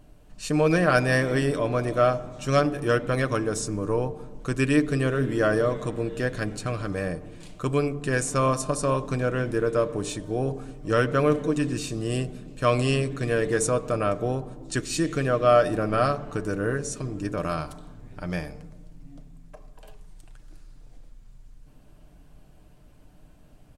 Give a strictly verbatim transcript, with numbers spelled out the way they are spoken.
시몬의 아내의 어머니가 중한 열병에 걸렸으므로 그들이 그녀를 위하여 그분께 간청하매 그분께서 서서 그녀를 내려다보시고 열병을 꾸짖으시니 병이 그녀에게서 떠나고 즉시 그녀가 일어나 그들을 섬기더라. 아멘.